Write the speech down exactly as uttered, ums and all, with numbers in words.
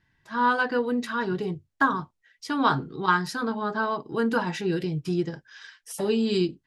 它那个温差有点大，像晚晚上的话，它温度还是有点低的，所以